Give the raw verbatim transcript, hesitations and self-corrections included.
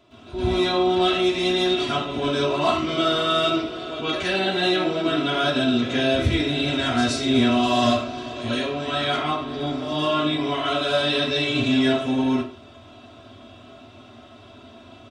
يومئذ الحق للرحمن وكان يوما على الكافرين عسيرا ويوم يعض الظالم على يديه يقول